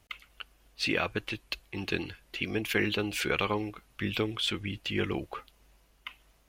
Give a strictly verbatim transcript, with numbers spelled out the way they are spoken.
Sie arbeitet in den Themenfeldern Förderung, Bildung sowie Dialog.